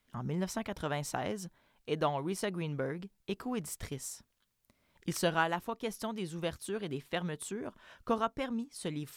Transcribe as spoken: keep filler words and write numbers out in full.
en mille neuf cent quatre-vingt-seize et dont Risa Greenberg est coéditrice. Il sera à la fois question des ouvertures et des fermetures qu'aura permis ce livre